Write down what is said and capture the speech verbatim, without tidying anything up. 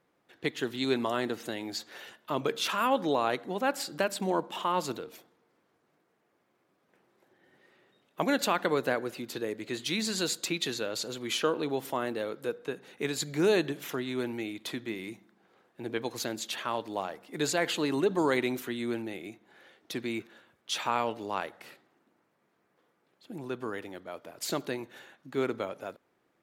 picture view in mind of things. Um, but childlike, well, that's that's more positive. I'm going to talk about that with you today because Jesus teaches us, as we shortly will find out, that the, it is good for you and me to be, in the biblical sense, childlike. It is actually liberating for you and me to be childlike. Something liberating about that, something good about that.